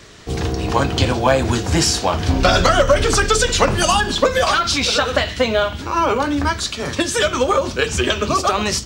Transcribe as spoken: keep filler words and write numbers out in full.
He won't get away with this one. Bad barrier break in Sector six. Run for your lives. Run for your lives. Can't you shut that thing up? No, only Max can. It's the end of the world. It's the end of the world. He's done this